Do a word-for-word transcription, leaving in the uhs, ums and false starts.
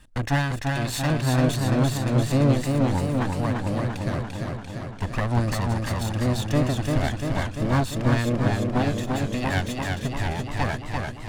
The draft is sometimes the most convenient form for collecting wealth. The prevalence of custody is due to the fact that most men are wont to be asked to